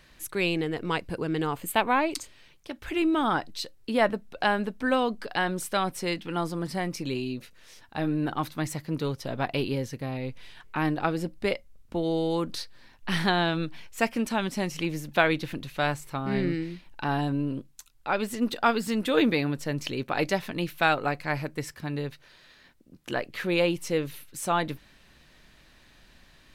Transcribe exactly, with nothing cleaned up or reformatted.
screen and that might put women off. Is that right? Yeah, pretty much. Yeah, the um, the blog um, started when I was on maternity leave um, after my second daughter about eight years ago, and I was a bit bored. Um, second time maternity leave is very different to first time. Mm. Um, I was in, I was enjoying being on maternity leave, but I definitely felt like I had this kind of like creative side of